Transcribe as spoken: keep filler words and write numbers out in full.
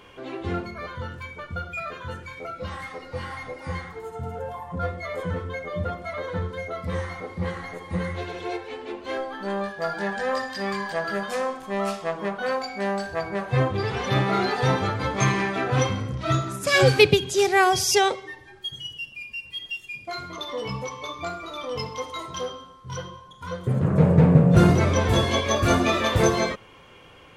Salve Pettirosso.